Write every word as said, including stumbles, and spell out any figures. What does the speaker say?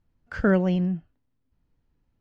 curling.